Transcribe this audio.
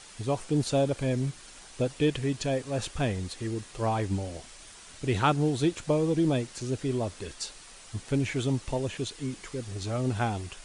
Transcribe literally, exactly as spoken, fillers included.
It is often said of him that did he take less pains he would thrive more. But he handles each bow that he makes as if he loved it, and finishes and polishes each with his own hand.